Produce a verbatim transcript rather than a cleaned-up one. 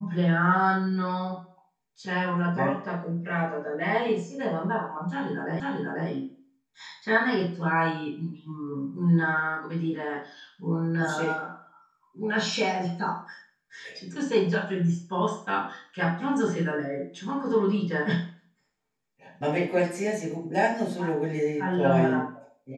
compleanno, c'è una Eh, torta comprata da lei e si deve andare a mangiare da lei. Da lei. Cioè non è che tu hai mm, una, come dire, un, sì. eh, una scelta. Cioè, tu sei già predisposta che a pranzo sei da lei. Cioè, manco te lo dite. Ma per qualsiasi compleanno o solo quelli Allora, tuoi?